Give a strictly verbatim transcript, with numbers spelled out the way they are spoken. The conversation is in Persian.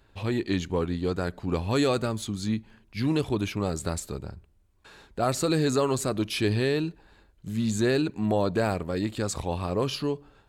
های اجباری یا در کوره های آدمسوزی جون خودشون رو از دست دادن. در سال هزار و نهصد و چهل ویزل مادر و یکی از خواهراش رو